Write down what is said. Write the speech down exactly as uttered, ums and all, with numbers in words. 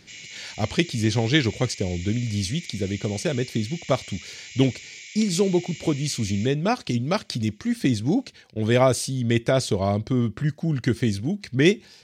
Après qu'ils aient changé, je crois que c'était en deux mille dix-huit qu'ils avaient commencé à mettre Facebook partout. Donc, ils ont beaucoup de produits sous une même marque et une marque qui n'est plus Facebook. On verra si Meta sera un peu plus cool que Facebook, mais